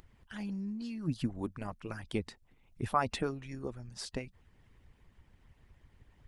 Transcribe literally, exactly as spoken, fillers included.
I knew you would not like it if I told you of a mistake.